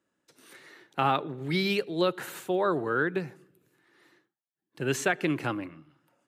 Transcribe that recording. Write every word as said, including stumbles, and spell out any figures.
Uh, we look forward to the second coming